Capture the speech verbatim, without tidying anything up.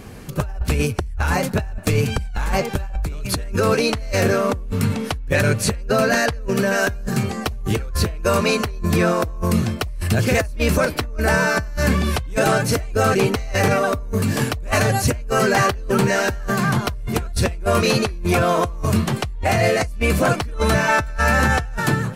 Papi, ay papi, ay papi, no tengo dinero, pero tengo la luna. Yo tengo mi niño, que es mi fortuna. Yo no tengo dinero, pero tengo la luna. Yo tengo mi niño, él es mi fortuna.